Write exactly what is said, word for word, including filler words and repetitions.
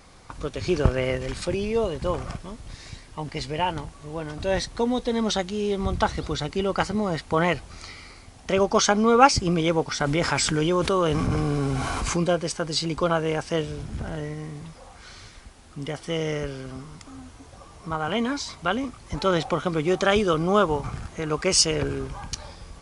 protegido de, del frío, de todo, ¿no? Aunque es verano. Pues bueno, entonces, ¿cómo tenemos aquí el montaje? Pues aquí lo que hacemos es poner, traigo cosas nuevas y me llevo cosas viejas, lo llevo todo en, en fundas de estas de silicona de hacer eh, de hacer magdalenas, ¿vale? Entonces, por ejemplo, yo he traído nuevo eh, lo que es el